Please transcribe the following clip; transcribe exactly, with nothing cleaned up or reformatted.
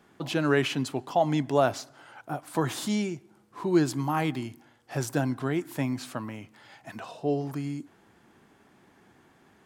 generations will call me blessed, uh, for he who is mighty has done great things for me, and holy